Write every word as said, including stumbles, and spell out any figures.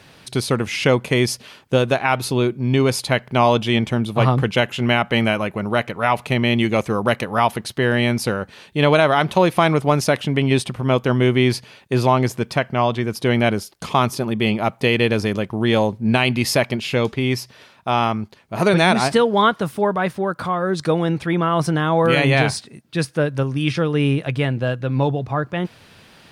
to sort of showcase the the absolute newest technology in terms of like uh-huh. projection mapping, that like when Wreck-It Ralph came in, you go through a Wreck-It Ralph experience, or, you know, whatever. I'm totally fine with one section being used to promote their movies, as long as the technology that's doing that is constantly being updated as a like real ninety second showpiece. Um, but other than but that, you I still want the four by four cars going three miles an hour. Yeah, and yeah. Just, just the, the leisurely, again, the, the mobile park bench.